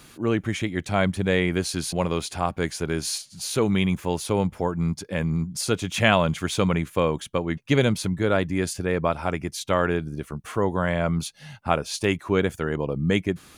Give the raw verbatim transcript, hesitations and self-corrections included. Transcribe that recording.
Really appreciate your time today. This is one of those topics that is so meaningful, so important, and such a challenge for so many folks. But we've given them some good ideas today about how to get started, the different programs, how to stay quit if they're able to make it